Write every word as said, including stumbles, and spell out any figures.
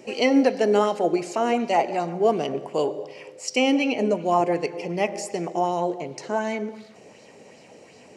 At the end of the novel, we find that young woman, quote, standing in the water that connects them all in time